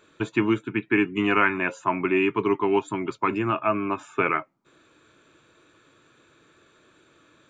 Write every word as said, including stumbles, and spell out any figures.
выступить перед Генеральной Ассамблеей под руководством господина ан-Нассера.